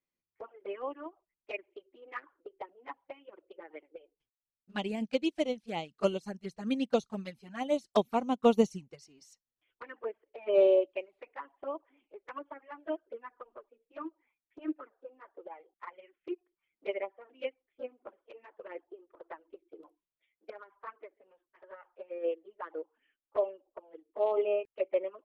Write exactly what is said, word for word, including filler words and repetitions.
Son de oro, quercitina, vitamina C y ortiga verde. Marian, ¿qué diferencia hay con los antihistamínicos convencionales o fármacos de síntesis? Bueno, pues eh, que en este caso estamos hablando de una composición cien por ciento natural. Alerfit de Grasarri es cien por ciento natural, importantísimo. Ya bastante se nos carga eh, el hígado con, con el polen que tenemos